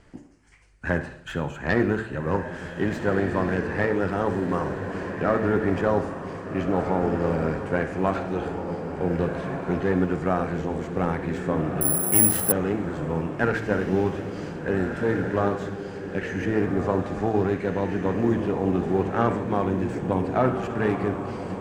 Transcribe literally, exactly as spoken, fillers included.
Het zelfs heilig, jawel, instelling van het heilige avondmaal. De uitdrukking zelf is nogal uh, twijfelachtig, omdat meteen met de vraag is of er sprake is van een instelling. Dat is wel een erg sterk woord. En in de tweede plaats excuseer ik me van tevoren. Ik heb altijd wat moeite om het woord avondmaal in dit verband uit te spreken.